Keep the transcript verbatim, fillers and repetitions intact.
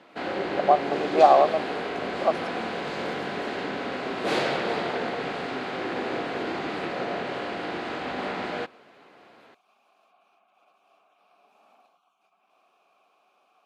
طبعا كل دي عوامل بتأثر.